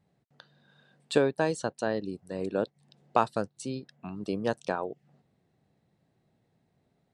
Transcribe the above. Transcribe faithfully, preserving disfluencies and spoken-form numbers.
最低實際年利率百分之五點一九